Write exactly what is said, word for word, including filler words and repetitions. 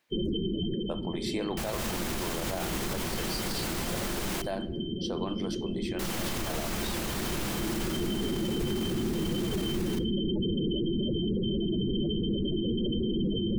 La policia local controlarà l'exercici de l'activitat segons les condicions més generals.